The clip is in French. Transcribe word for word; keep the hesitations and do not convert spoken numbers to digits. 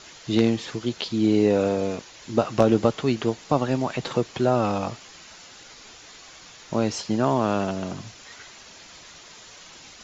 J'ai une souris qui est... euh, Bah, bah le bateau il doit pas vraiment être plat. euh. Ouais, sinon... euh,